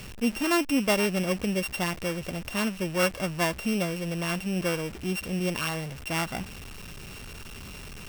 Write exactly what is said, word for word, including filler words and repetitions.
We cannot do better than open this chapter with an account of the work of volcanoes in the mountain-girdled East Indian island of Java.